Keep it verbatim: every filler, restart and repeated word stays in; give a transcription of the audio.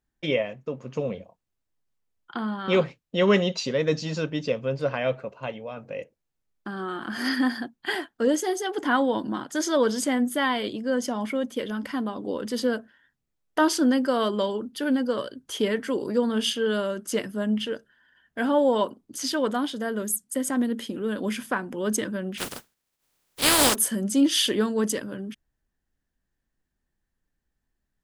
点都不重要，啊因为因为你体内的机制比减分制还要可怕一万倍。啊，我就先先不谈我嘛，这是我之前在一个小红书帖上看到过，就是当时那个楼就是那个帖主用的是减分制，然后我其实我当时在楼在下面的评论我是反驳了减分制的，因为我曾经使用过减分制。